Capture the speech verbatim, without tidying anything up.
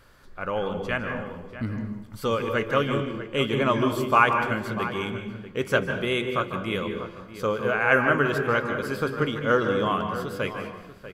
at all in general. Mm-hmm. So if I tell you, hey, you're gonna lose five turns in the game, it's a big fucking deal. So I remember this correctly because this was pretty early on. This was like